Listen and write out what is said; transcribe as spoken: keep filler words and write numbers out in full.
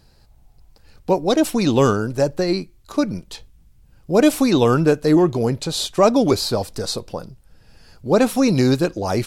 But what if we learned that they couldn't? What if we learned that they were going to struggle with self-discipline? What if we knew that life